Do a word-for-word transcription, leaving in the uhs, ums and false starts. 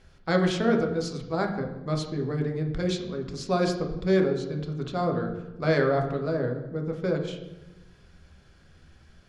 I was sure that Missus Blackett must be waiting impatiently to slice the potatoes into the chowder, layer after layer, with the fish.